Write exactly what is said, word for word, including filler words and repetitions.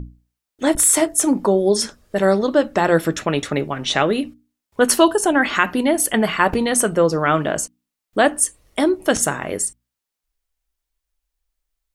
Let's set some goals that are a little bit better for twenty twenty-one, shall we? Let's focus on our happiness and the happiness of those around us. Let's emphasize